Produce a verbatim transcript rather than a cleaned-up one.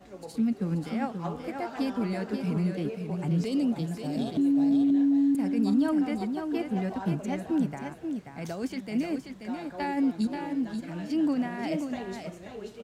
주시면 좋은데요. 세탁기에 돌려도 되는 게 있고 안 되는 게 있어요. 작은 인형들 세탁기에 돌려도 괜찮습니다. 넣으실 때는 일단 장신구나